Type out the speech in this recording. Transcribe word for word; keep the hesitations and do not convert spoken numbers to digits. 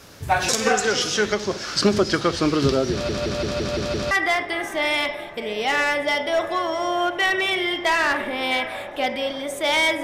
Sam brzo još, čeo kako, sam upatio kako sam brzo radio. आदत से रियाज़त खूब मिलता है क्या दिल से